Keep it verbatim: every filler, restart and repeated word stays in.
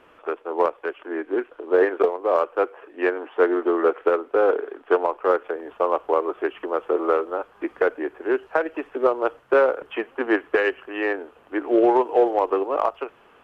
bahsetlidir ve aynı zamanda ATƏD yeni müstəqil dövlətlərdə demokratiya, insan hakları, seçki məsələlərinə dikkat yetirir. Her iki istiqamətdə ciddi bir dəyişikliyin, bir uğurun olmadığını açıq